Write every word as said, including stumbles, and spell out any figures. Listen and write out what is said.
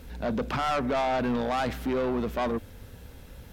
uh, the power of God and a life filled with the Father.